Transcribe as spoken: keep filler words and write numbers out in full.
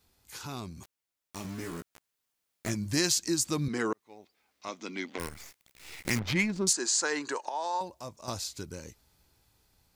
come a miracle. And this is the miracle of the new birth. And Jesus is saying to all of us today,